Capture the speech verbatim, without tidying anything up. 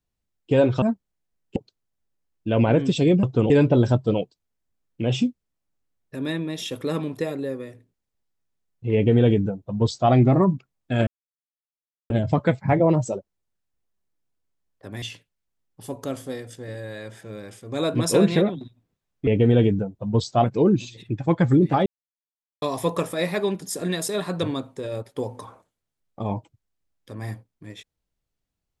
كده انا خدت. لو ما امم عرفتش اجيبها خدت نقطه، كده انت اللي خدت نقطه. ماشي. تمام ماشي، شكلها ممتعة اللعبة يعني. هي جميله جدا. طب بص تعالى نجرب. آه، فكر في حاجه وانا هسالك. طب ماشي، افكر في في في في بلد ما مثلا تقولش يعني بقى. ولا؟ هي جميله جدا. طب بص تعالى، ما تقولش، ماشي. انت فكر في اللي انت عايزه. اه افكر في اي حاجة وانت تسألني اسئلة لحد ما ت- تتوقع. اه. تمام ماشي.